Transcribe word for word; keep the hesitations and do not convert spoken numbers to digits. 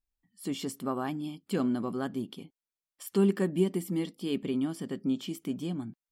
Существование темного владыки. Столько бед и смертей принес этот нечистый демон,